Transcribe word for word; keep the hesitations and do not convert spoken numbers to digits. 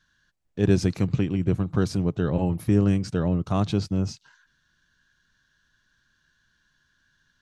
It is a completely different person with their own feelings, their own consciousness.